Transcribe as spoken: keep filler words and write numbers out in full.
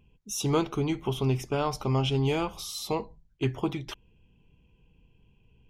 Simone, connue pour son expérience comme ingénieure son et productrice.